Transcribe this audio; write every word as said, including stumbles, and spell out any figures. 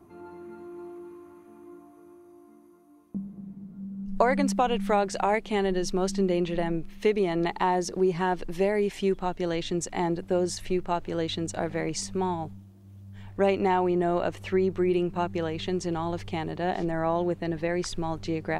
Oregon spotted frogs are Canada's most endangered amphibian, as we have very few populations, and those few populations are very small. Right now we know of three breeding populations in all of Canada, and they're all within a very small geographic